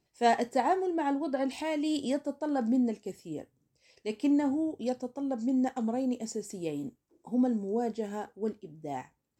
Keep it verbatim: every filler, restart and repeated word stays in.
فالتعامل مع الوضع الحالي يتطلب منا الكثير، لكنه يتطلب منا أمرين أساسيين هما المواجهة والإبداع.